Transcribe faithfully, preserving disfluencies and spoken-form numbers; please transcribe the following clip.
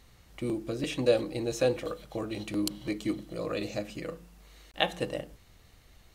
to position them in the center according to the cube we already have here. After that,